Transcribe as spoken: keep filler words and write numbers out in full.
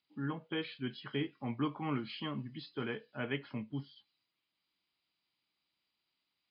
l'empêche de tirer en bloquant le chien du pistolet avec son pouce.